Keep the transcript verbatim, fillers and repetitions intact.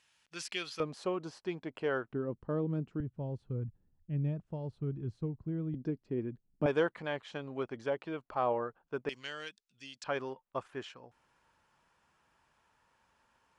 This gives them so distinct a character of parliamentary falsehood, and that falsehood is so clearly dictated by their connection with executive power that they merit the title official.